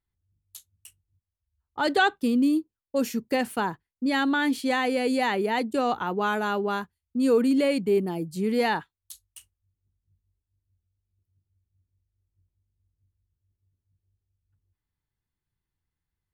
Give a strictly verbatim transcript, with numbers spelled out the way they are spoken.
Ọjọ́ kìíní oṣù kẹfà ni a máa ń ṣe ayẹyẹ àyájọ́ àwa-arawa ní orílẹ̀-èdè Nàìjíríà.